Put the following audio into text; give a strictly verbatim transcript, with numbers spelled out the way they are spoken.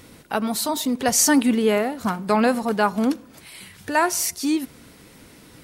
à mon sens, une place singulière dans l'œuvre d'Aron, place qui